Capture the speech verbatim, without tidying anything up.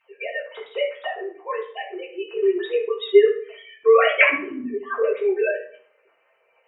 to get up to six, seven course technically he was able to. Right now, I was good.